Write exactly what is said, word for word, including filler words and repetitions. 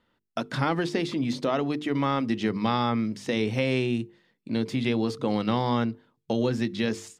a conversation you started with your mom? Did your mom say, hey, you know, T J, what's going on? Or was it just